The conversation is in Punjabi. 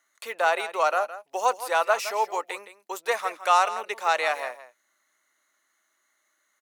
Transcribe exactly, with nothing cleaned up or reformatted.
ਖਿਡਾਰੀ ਦੁਆਰਾ ਬਹੁਤ ਜ਼ਿਆਦਾ ਸ਼ੋਅ ਬੋਟਿੰਗ ਉਸਦੇ ਹੰਕਾਰ ਨੂੰ ਦਿਖਾ ਰਿਹਾ ਹੈ।